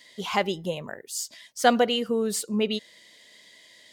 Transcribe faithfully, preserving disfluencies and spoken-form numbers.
heavy gamers, somebody who's maybe